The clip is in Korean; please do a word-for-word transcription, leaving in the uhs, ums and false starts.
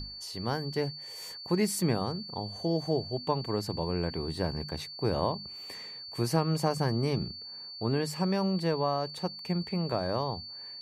지만 이제 곧 있으면 어, 호호 호빵 불어서 먹을 날이 오지 않을까 싶고요. 구삼사사님, 오늘 삼형제와 첫 캠핑 가요.